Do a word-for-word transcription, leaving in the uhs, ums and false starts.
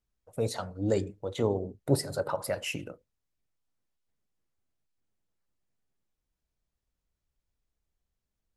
非常累，我就不想再跑下去了。